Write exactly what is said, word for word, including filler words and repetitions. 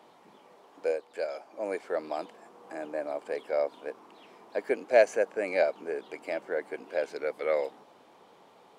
but uh, only for a month, and then I'll take off. But I couldn't pass that thing up, the, the camper, I couldn't pass it up at all.